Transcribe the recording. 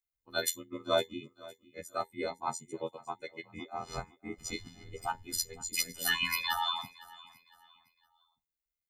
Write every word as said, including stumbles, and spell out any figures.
Menarik mundur lagi, Estavia masih coba untuk mantekin di arah B C. Dipanggil seksi mereka.